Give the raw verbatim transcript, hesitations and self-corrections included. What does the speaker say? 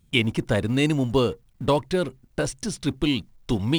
എനിക്ക് തരുന്നേന് മുമ്പ് doctor test സ്ട്രിപ്പിൽ തുമ്മി.